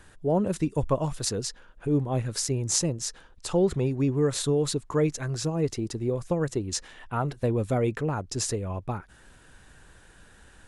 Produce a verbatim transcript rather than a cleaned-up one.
One of the upper officers, whom I have seen since, told me we were a source of great anxiety to the authorities, and they were very glad to see our back.